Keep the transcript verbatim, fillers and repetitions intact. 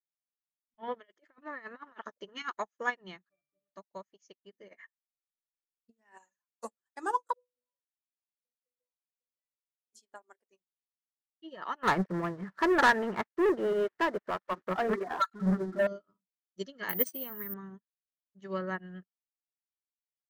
Oh, berarti kamu emang marketingnya offline ya? Toko fisik gitu ya? Iya. Oh, emang kamu digital marketing? Iya, online semuanya. Kan running ads-nya bisa di platform-platform oh, iya. Google. Jadi nggak ada sih yang memang jualan